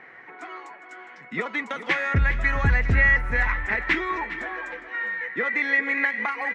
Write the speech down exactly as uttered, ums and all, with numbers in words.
ياضي انت صغير لا كبير ولا شاسع هتشوف ياضي اللي منك باعوا